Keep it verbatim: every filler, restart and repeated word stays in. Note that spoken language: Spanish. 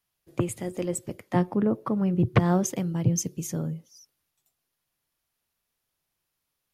artistas del espectáculo como invitados en varios episodios.